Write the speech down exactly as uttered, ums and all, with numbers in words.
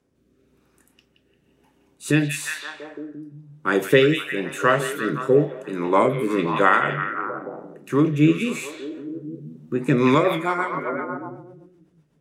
Since my faith and trust and hope and love is in God, through Jesus, we can love God